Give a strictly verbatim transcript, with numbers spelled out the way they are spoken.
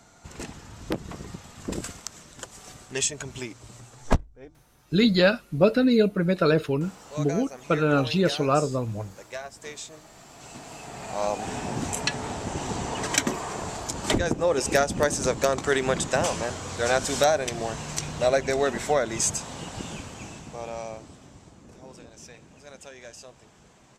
Mission complete. L'illa va tenir el primer telèfon mogut per energia solar del món. Um, you guys notice gas prices have gone pretty much down, man. They're not too bad anymore. Not like they were before, at least. But uh, what was I gonna say? I was gonna tell you guys something.